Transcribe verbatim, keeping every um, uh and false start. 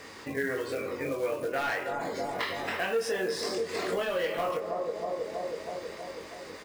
imperialism in the world today. And this is clearly a contradiction.